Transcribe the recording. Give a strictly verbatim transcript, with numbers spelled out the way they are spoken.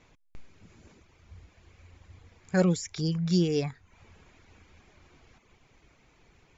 русские геи